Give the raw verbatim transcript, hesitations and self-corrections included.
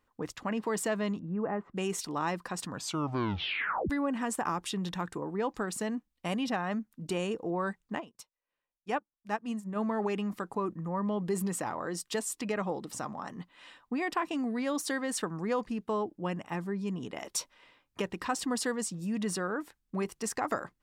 With twenty-four seven U S-based live customer service, everyone has the option to talk to a real person anytime, day or night. Yep, that means no more waiting for, quote, normal business hours just to get a hold of someone. We are talking real service from real people whenever you need it. Get the customer service you deserve with Discover.